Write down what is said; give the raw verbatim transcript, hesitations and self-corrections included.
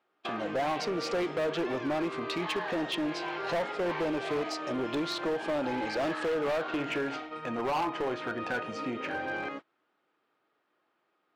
They're balancing the state budget with money from teacher pensions, health care benefits, and reduced school funding is unfair to our teachers and the wrong choice for Kentucky's future.